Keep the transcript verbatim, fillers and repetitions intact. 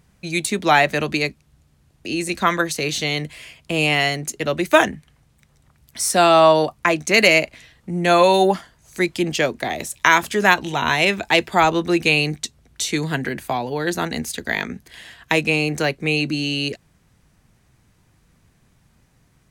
YouTube Live. It'll be a easy conversation and it'll be fun. So I did it. No freaking joke, guys. After that live, I probably gained two hundred followers on Instagram. I gained like maybe